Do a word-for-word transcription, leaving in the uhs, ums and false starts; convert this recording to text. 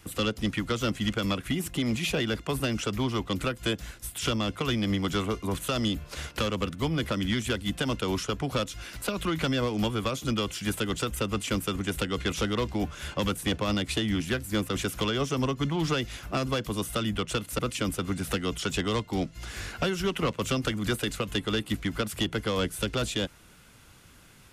stoletnim piłkarzem Filipem Markwińskim. Dzisiaj Lech Poznań przedłużył kontrakty z trzema kolejnymi młodzieżowcami. To Robert Gumny, Kamil Jóźwiak i Tymoteusz Puchacz. Cała trójka miała umowy ważne do trzydziestego czerwca dwa tysiące dwudziestego pierwszego roku. Obecnie po aneksie Jóźwiak związał się z Kolejorzem roku dłużej, a dwaj pozostali do czerwca dwa tysiące dwudziestego trzeciego roku. A już jutro początek dwudziestej czwartej kolejki w piłkarskiej P K O Ekstraklasie.